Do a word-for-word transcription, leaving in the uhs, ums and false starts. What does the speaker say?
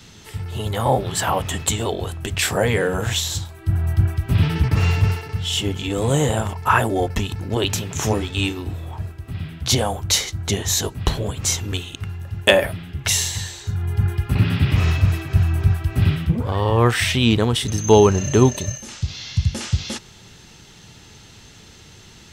He knows how to deal with betrayers. Should you live, I will be waiting for you. Don't disappoint me, X. Oh shit, I'm gonna shoot this boy in the duking.